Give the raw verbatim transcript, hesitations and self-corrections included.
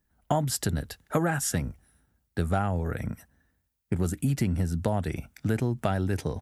obstinate, harassing, devouring. It was eating his body, little by little.